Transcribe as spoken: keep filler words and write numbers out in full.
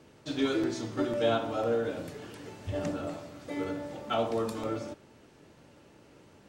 To do it through some pretty bad weather and, and uh, with outboard motors.